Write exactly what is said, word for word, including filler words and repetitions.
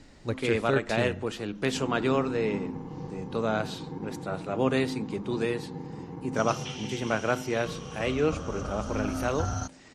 que va a recaer pues el peso mayor de, de todas nuestras labores, inquietudes y trabajos. Muchísimas gracias a ellos por el trabajo realizado